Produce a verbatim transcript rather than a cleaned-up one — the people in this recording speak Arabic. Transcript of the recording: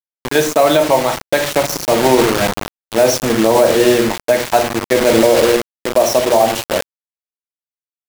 لسه اقول لك هو محتاج شخص صبور يعني رسمي اللي هو ايه محتاج حد كده اللي هو ايه يبقى صبره عنه شويه.